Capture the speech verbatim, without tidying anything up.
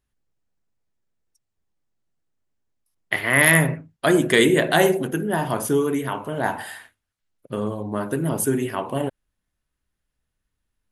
À, ở gì kỹ vậy ấy, mà tính ra hồi xưa đi học đó là, ờ, mà tính hồi xưa đi học á